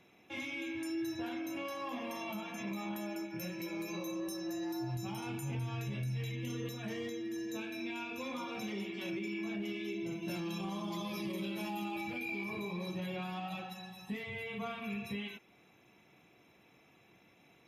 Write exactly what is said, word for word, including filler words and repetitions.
सेवन्ते